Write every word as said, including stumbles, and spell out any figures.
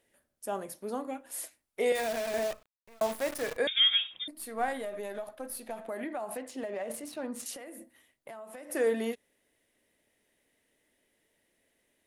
C'est un exposant, quoi. Et, euh, et en fait, eux, tu vois, il y avait leur pote super poilu, bah en fait, il l'avait assis sur une chaise. Et en fait, euh, les